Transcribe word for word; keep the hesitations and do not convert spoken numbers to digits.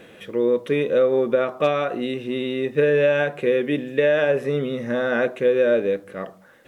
شروط أو بقائه فذاك باللازم هكذا ذكر